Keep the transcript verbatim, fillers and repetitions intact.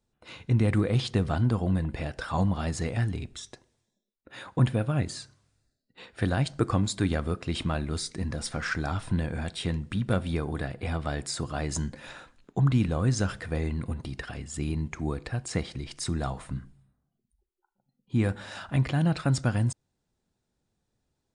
in der du echte Wanderungen per Traumreise erlebst. Und wer weiß, vielleicht bekommst du ja wirklich mal Lust, in das verschlafene Örtchen Biberwier oder Ehrwald zu reisen, um die Loisachquellen und die Drei-Seen-Tour tatsächlich zu laufen. Hier ein kleiner Transparenz